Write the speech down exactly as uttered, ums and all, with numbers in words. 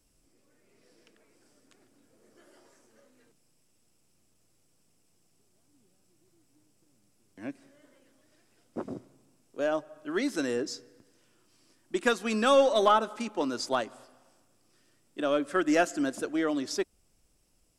Well, the reason is because we know a lot of people in this life. You know, I've heard the estimates that we are only six